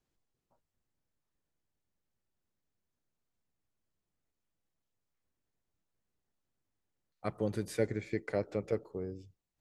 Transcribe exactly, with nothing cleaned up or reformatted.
A ponto de sacrificar tanta coisa.